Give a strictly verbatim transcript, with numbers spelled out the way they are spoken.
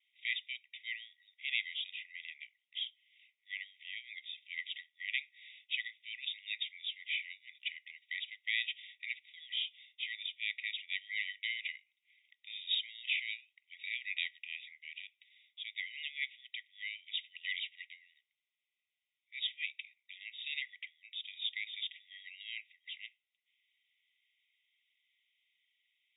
Facebook, Twitter, or any of our social media networks. Rate a review and give us a five-star rating. Check out photos and links from this week's show on the Chapter Talk Facebook page. And of course, share this podcast with everyone in your dojo. This is a small show without an advertising budget, so the only way for it to grow is for you to spread the word. This week, Don Cini returns to discuss his career in law enforcement.